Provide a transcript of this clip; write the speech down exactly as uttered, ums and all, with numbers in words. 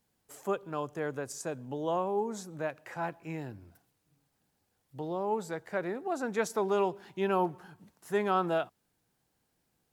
footnote there that said blows that cut in. Blows that cut in. It wasn't just a little, you know, thing on the